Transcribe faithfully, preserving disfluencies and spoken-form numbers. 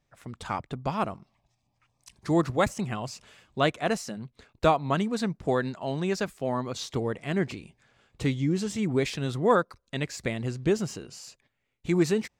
from top to bottom. George Westinghouse, like Edison, thought money was important only as a form of stored energy, to use as he wished in his work and expand his businesses. He was interested